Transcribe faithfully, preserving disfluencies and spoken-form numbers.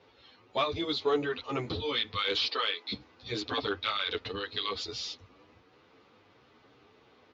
While he was rendered unemployed by a strike, his brother died of tuberculosis.